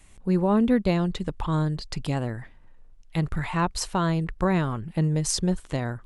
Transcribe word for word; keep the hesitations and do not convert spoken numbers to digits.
We wander down to the pond together, and perhaps find Brown and Miss Smith there.